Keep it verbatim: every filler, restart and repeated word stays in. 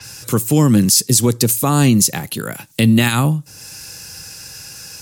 Performance is what defines Acura. And now,